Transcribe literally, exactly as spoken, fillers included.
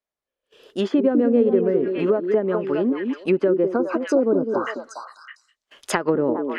이십여 명의 이름을 유학자 명부인 유적에서 삭제해버렸다. 자고로